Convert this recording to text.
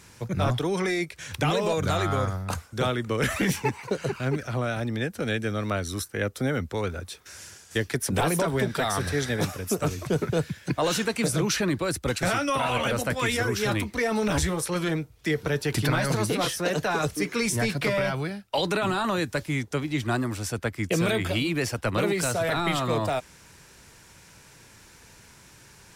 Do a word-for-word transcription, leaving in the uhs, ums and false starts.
No. A truhlík. Dalibor, no, Dalibor. Dalibor. Ale ani mne to nejde normálne z ústa, ja to neviem povedať. Ja keď sa predstavujem, tak sa tiež neviem predstaviť. Ale si taký vzrušený, povedz, prečo si áno, práve teraz taký ja, vzrušený. Ja tu priamo naživo sledujem tie preteky. Majstrovstvá sveta, v cyklistike. Od rána, áno, je taký, to vidíš na ňom, že sa taký celý hýbe, sa tam rúka. Mrví sa, jak piškota.